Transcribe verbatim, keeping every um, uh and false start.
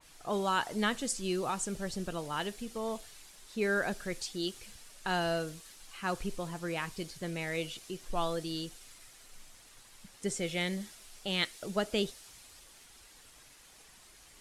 a lot, not just you, awesome person, but a lot of people hear a critique of how people have reacted to the marriage equality decision, and what they